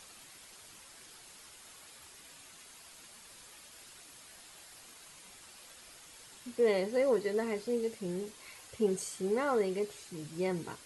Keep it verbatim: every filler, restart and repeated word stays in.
对，所以我觉得还是一个挺挺奇妙的一个体验吧。